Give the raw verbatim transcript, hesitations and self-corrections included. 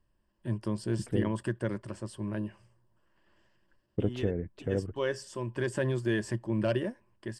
Entonces, Ok, digamos que te retrasas un año. pero Y, de- chévere, y chévere. después son tres años de secundaria, que es